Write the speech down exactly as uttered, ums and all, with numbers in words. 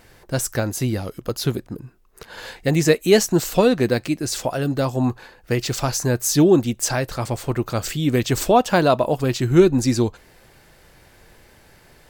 das ganze Jahr über zu widmen. Ja, in dieser ersten Folge, da geht es vor allem darum, welche Faszination die Zeitrafferfotografie, welche Vorteile, aber auch welche Hürden sie so